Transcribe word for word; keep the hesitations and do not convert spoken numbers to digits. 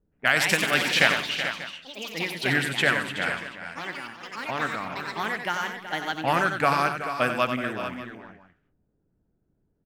Guys tend to like the challenge. So here's the challenge, guys. Honor God. Honor God. Honor God by loving your Honor God by loving your life.